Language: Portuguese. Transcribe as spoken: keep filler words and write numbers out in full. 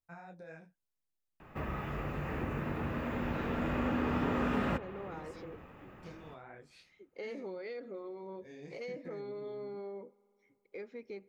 Nada. Canoagem. Canoagem. Errou, errou, É. errou. Eu fiquei